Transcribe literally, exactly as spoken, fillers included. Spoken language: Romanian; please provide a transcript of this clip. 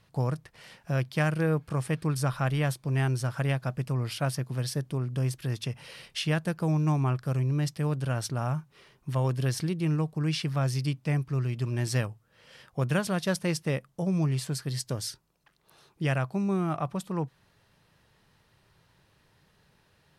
scurt. Chiar profetul Zaharia spunea în Zaharia capitolul șase cu versetul doisprezece: și iată că un om al cărui nume este Odrasla va odrăsli din locul lui și va zidi templul lui Dumnezeu. Odrasla aceasta este omul Iisus Hristos. Iar acum apostolul